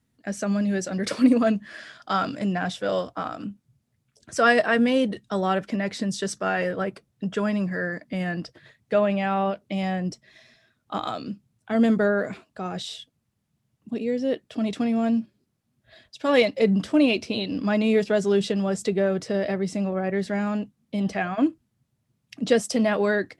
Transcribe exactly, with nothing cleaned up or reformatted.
as someone who is under twenty-one um, in Nashville. Um, so I, I made a lot of connections just by like joining her and going out. And um, I remember, gosh, what year is it? twenty twenty-one? It's probably in, in twenty eighteen. My New Year's resolution was to go to every single writer's round in town, just to network